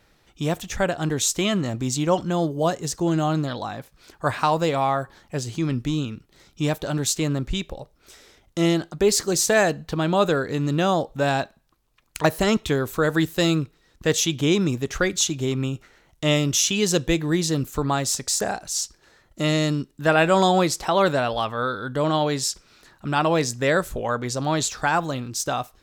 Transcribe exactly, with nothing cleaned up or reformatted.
You have to try to understand them because you don't know what is going on in their life or how they are as a human being. You have to understand them people. And I basically said to my mother in the note that I thanked her for everything that she gave me, the traits she gave me, and she is a big reason for my success. And that I don't always tell her that I love her or don't always, I'm not always there for her because I'm always traveling and stuff.